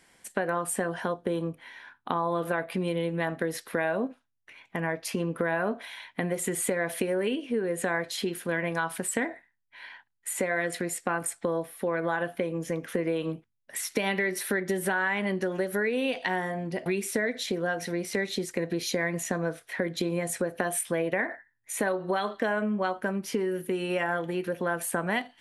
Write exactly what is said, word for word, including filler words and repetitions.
but also helping all of our community members grow and our team grow. And this is Sarah Feely, who is our Chief Learning Officer. Sarah is responsible for a lot of things, including standards for design and delivery and research. She loves research. She's going to be sharing some of her genius with us later. So welcome, welcome to the uh, Lead with Love Summit.